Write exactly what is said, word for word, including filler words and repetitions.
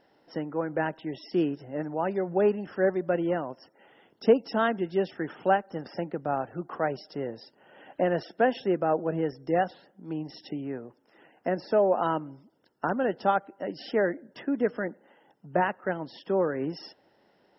and going back to your seat. And while you're waiting for everybody else, take time to just reflect and think about who Christ is, and especially about what His death means to you. And so um, I'm going to talk, share two different background stories